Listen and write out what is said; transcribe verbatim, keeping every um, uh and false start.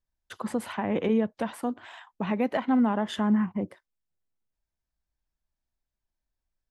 قصص حقيقية بتحصل، وحاجات احنا ما نعرفش عنها حاجة.